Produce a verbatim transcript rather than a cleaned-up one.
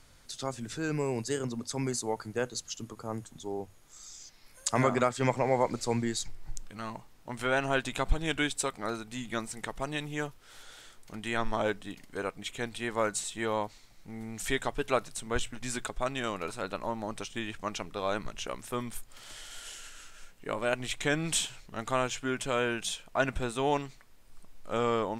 total viele Filme und Serien so mit Zombies. The Walking Dead ist bestimmt bekannt und so. Haben ja. wir gedacht, wir machen auch mal was mit Zombies. Genau. Und wir werden halt die Kampagne durchzocken, also die ganzen Kampagnen hier. Und die haben halt, die, wer das nicht kennt, jeweils hier mh, vier Kapitel hat zum Beispiel diese Kampagne. Und das ist halt dann auch immer unterschiedlich. Manche haben drei, manche haben fünf. Ja, wer das nicht kennt, man kann das spielt halt eine Person äh, und